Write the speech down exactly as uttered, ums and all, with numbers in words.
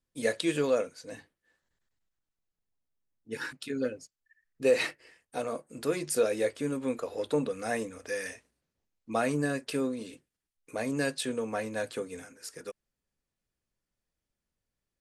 野球場があるんですね。野球があるんです。で、あの、ドイツは野球の文化ほとんどないので、マイナー競技、マイナー中のマイナー競技なんですけど、